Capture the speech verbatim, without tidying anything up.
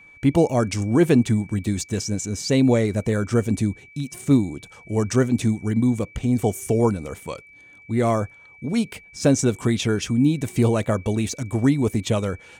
People are driven to reduce distance in the same way that they are driven to eat food or driven to remove a painful thorn in their foot. We are weak, sensitive creatures who need to feel like our beliefs agree with each other